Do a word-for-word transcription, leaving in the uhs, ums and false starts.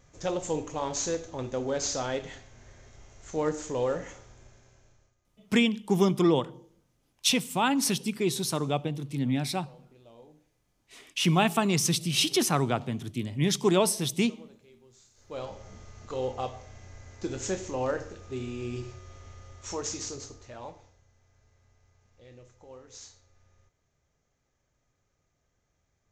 Telephone closet on the west side, fourth floor. Prin cuvântul lor. Ce fain să știi că Iisus s-a rugat pentru tine, nu-i așa? Și mai fain e să știi și ce s-a rugat pentru tine. Nu ești curios să știi? Well, go up to the fifth floor, the Four Seasons Hotel. And of course,